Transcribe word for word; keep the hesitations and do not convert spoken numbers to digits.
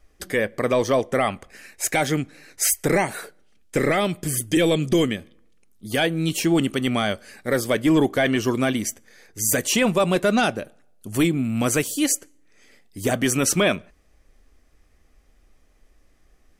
продолжал Трамп, скажем, страх. Трамп в Белом доме. Я ничего не понимаю, разводил руками журналист. Зачем вам это надо? Вы мазохист? Я бизнесмен.